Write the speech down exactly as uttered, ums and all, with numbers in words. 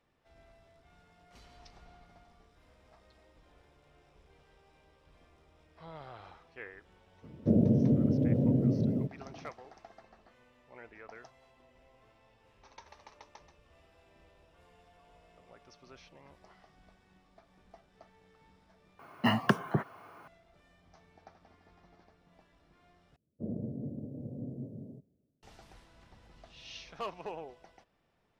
Okay. Gotta stay focused. I hope he doesn't shovel. One or the other. Don't like this positioning. Shovel!